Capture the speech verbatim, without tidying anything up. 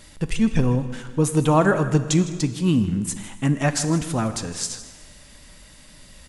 The pupil was the daughter of the Duc de Guines, an excellent flautist.